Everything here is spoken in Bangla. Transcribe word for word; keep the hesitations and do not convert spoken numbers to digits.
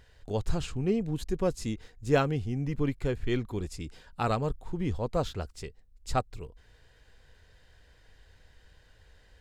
কথা শুনেই বুঝতে পারছি যে আমি হিন্দি পরীক্ষায় ফেল করেছি আর আমার খুবই হতাশ লাগছে। ছাত্র